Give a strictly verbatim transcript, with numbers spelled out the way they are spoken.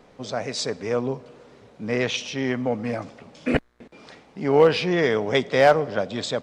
a recebê-lo neste momento. E hoje, eu reitero, já disse há